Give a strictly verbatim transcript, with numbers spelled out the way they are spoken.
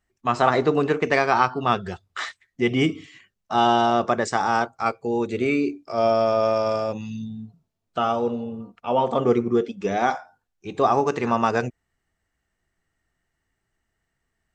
Masalah itu muncul ketika aku magang. Jadi eh, pada saat aku jadi em, tahun awal tahun dua ribu dua puluh tiga itu aku keterima magang